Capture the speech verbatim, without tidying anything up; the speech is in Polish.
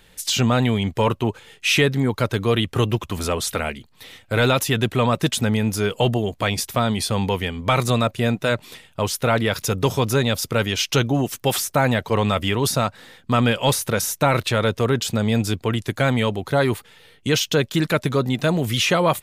wstrzymaniu importu siedmiu kategorii produktów z Australii. Relacje dyplomatyczne między obu państwami są bowiem bardzo napięte. Australia chce dochodzenia w sprawie szczegółów powstania koronawirusa. Mamy ostre starcia retoryczne między politykami obu krajów. Jeszcze kilka tygodni temu wisiała w